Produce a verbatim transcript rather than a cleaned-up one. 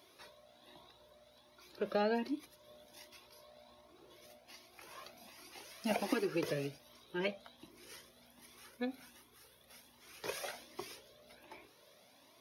これか上がり？じゃあここで拭いてあげる。はい。うん。